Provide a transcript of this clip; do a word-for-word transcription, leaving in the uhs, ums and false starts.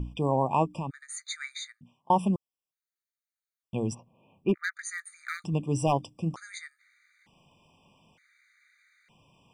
or outcome of a situation, often matters. It represents the ultimate result, conclusion.